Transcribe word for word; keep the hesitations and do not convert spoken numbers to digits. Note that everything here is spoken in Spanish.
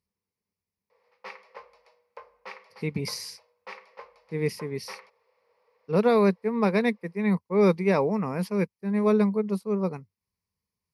Hippies, hippies, hippies. La otra cuestión bacana es que tienen juegos día uno. Esa cuestión igual la encuentro súper bacán.